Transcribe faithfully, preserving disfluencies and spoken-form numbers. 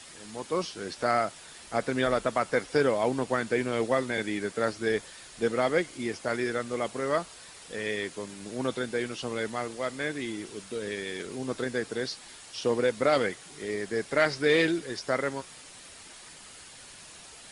en motos. Está ha terminado la etapa tercero a uno cuarenta y uno de Wallner y detrás de, de Brabec, y está liderando la prueba eh, con uno treinta y uno sobre Mark Wallner y eh, uno treinta y tres sobre Brabec. Eh, detrás de él está remontando